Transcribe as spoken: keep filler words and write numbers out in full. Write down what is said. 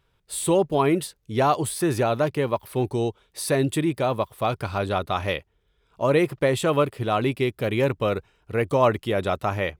سو points یا اس سے زیادہ کے وقفوں کو سنچری کا وقفہ کہا جاتا ہے اور ایک پیشہ ور کھلاڑی کے کیریئر پر ریکارڈ کیا جاتا ہے۔